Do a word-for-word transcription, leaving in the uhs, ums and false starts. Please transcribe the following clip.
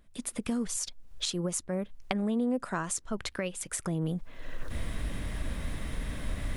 "It's the ghost," she whispered, and leaning across, poked Grace, exclaiming,